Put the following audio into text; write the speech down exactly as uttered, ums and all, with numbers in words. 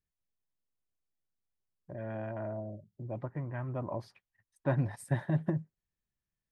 آه ده باكنجهام ده القصر. استنى استنى.